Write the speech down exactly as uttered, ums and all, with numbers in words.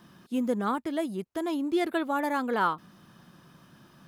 இந்த நாட்டுல இத்தனை இந்தியர்கள் வாழுறாங்களா!